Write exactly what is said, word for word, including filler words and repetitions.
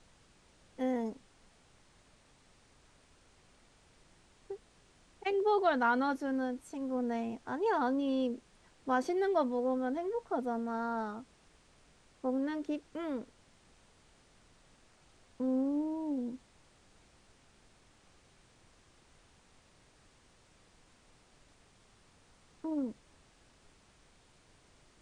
응. 행복을 나눠주는 친구네. 아니, 아니. 맛있는 거 먹으면 행복하잖아. 먹는 기, 응. 음. 응.